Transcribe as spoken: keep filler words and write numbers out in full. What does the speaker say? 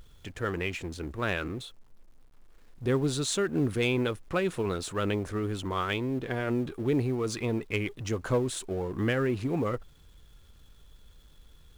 determinations and plans. There was a certain vein of playfulness running through his mind, and when he was in a jocose or merry humor,